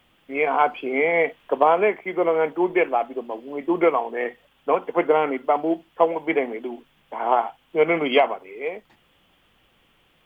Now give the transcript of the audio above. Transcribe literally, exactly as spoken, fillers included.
မြင်အားဖြင့်ကမ္ဘာနဲ့ခီးသွေးငန်းတိုးတက်လာပြီးတော့မှငွေတိုးတက်အောင်လည်းနော်တစ်ဖက်ကနေပံ့ပိုးထောင်းပေးနိုင်တယ်လို့ဒါညွှန်လို့ရပါတယ်